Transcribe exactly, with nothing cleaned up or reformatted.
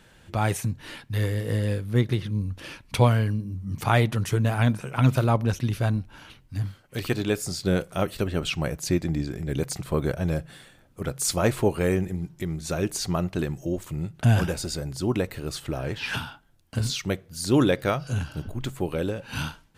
Beißen, äh, wirklich einen tollen Fight und schöne Angsterlaubnis liefern. Ne? Ich hatte letztens eine, ich glaube, ich habe es schon mal erzählt in, diese, in der letzten Folge, eine oder zwei Forellen im, im Salzmantel im Ofen. Ah. Und das ist ein so leckeres Fleisch. Das schmeckt so lecker. Eine gute Forelle.